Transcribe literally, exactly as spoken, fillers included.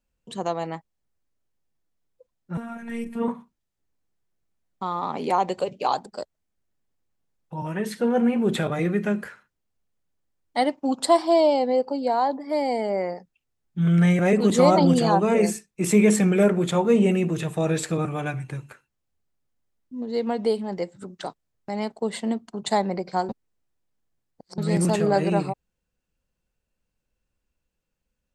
पूछा था मैंने। हाँ, नहीं तो। हाँ, याद कर याद कर। फॉरेस्ट कवर नहीं पूछा भाई अभी तक। अरे पूछा है, मेरे को याद है। नहीं भाई, कुछ तुझे और नहीं पूछा याद होगा, है। इस इसी के सिमिलर पूछा होगा, ये नहीं पूछा फॉरेस्ट कवर वाला अभी तक। मुझे मत देखना, दे रुक जा। मैंने क्वेश्चन पूछा है मेरे ख्याल में। मुझे नहीं ऐसा पूछा लग भाई। रहा।